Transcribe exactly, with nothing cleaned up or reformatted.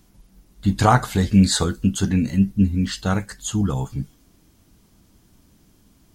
Die Tragflächen sollten zu den Enden hin stark zulaufen.